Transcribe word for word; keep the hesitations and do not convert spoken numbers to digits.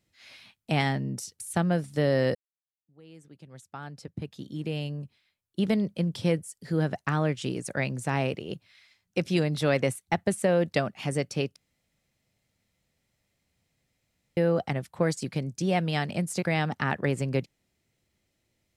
And some of the ways we can respond to picky eating, even in kids who have allergies or anxiety. If you enjoy this episode, don't hesitate to. And of course, you can D M me on Instagram at Raising Good